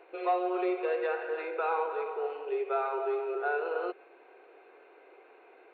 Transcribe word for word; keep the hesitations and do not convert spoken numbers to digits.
القول كجهر بعضكم لبعض أن